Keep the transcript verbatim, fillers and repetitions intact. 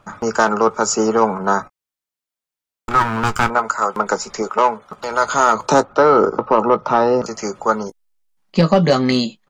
มีการลดภาษีลงนะลงในการนำเข้ามันก็สิถูกลงในราคาแท็กเตอร์พวกรถไถสิถูกกว่านี้เกี่ยวกับเรื่องนี้